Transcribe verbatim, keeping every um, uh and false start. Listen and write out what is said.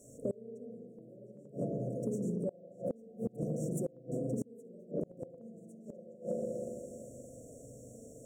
就是一个就是一个时间，就是